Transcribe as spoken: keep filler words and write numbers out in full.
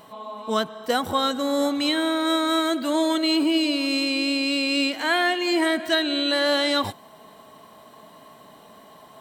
واتخذوا من دونه آلهة لا يخلقون